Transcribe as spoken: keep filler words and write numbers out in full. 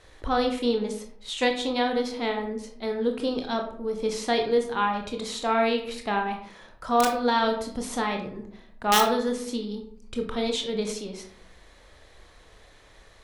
Polyphemus, stretching out his hands and looking up with his sightless eye to the starry sky, called aloud to Poseidon, god of the sea, to punish Odysseus.